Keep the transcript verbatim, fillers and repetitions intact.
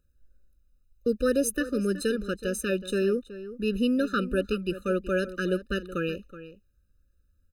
উপদেষ্টা সমুজ্জ্বল ভট্টাচাৰ্যইও বিভিন্ন সাম্প্ৰতিক দিশৰ ওপৰত আলোকপাত কৰে।